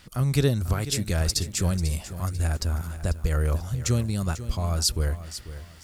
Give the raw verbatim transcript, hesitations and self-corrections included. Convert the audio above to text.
I'm going to invite you guys to join me on that uh, that burial. Join me on that pause where